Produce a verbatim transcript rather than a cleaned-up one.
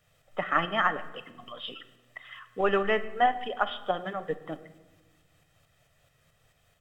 تعاني على التكنولوجيا، والأولاد ما في أشطر منهم بالدنيا.